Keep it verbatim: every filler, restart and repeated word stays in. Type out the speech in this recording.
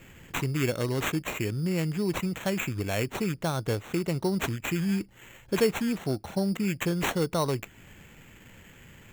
经历了俄罗斯全面入侵开始以来最大的飞弹攻击之一，而在基辅空域侦测到了